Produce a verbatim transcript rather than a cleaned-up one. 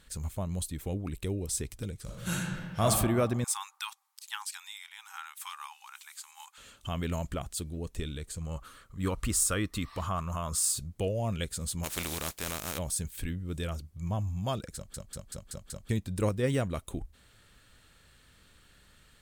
liksom, fan måste ju få olika åsikter liksom. Hans fru hade minsann dött ganska nyligen här förra året liksom, och han ville ha en plats att gå till liksom, och jag pissar ju typ på han och hans barn liksom, som har förlorat deras, ja, sin fru och deras mamma liksom. Så, så, så, så, så. Kan ju inte dra det jävla kort.